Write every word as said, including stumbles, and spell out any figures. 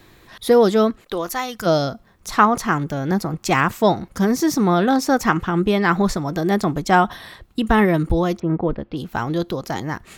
所以我就躲在一个操场的那种夹缝，可能是什么垃圾场旁边啊或什么的那种比较一般人不会经过的地方，我就躲在那。